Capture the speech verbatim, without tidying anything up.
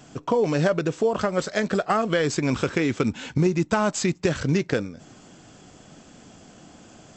komen, hebben de voorgangers enkele aanwijzingen gegeven, meditatietechnieken.